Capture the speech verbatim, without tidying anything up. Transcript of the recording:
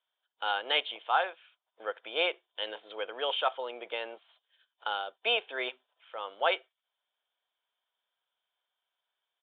Uh, knight g five, rook b eight, and this is where the real shuffling begins. Uh, b three from white.